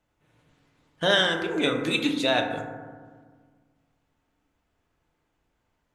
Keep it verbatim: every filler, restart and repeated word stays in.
Ha, bilmiyorum. Büyüdükçe abi.